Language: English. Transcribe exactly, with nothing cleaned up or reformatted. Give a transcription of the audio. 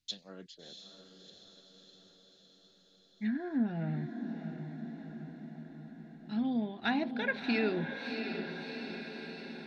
road trip. Ah. Oh, I have got a few.